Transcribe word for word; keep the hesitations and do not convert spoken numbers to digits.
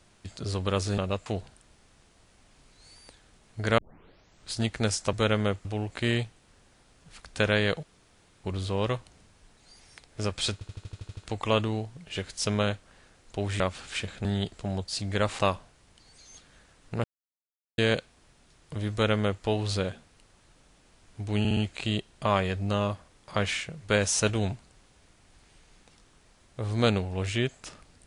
zobrazení na datu. Graf vznikne s taberem tabulky, v které je kurzor, za předpokladu, že chceme použít všechny pomocí grafa. Na je vybereme pouze buňky A jedna až B sedm. V menu Vložit